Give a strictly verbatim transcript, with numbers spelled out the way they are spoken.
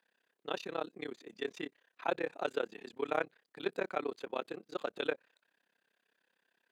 ናሽናል ኒውስ ኤጀንሲ ሓደ ኣዛዚ ሒዝቡላን ክልተ ካልኦት ሰባትን ዝቐተለ